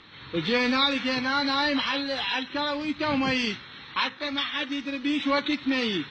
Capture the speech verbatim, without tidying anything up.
جينا لقينا نايم على على الكراويته وميت، حتى ما حد يدري بيش وقت ميت.